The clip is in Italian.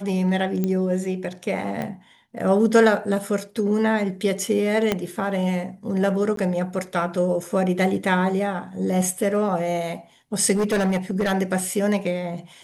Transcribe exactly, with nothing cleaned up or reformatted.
ricordi meravigliosi perché eh, ho avuto la, la fortuna e il piacere di fare un lavoro che mi ha portato fuori dall'Italia, all'estero, e ho seguito la mia più grande passione che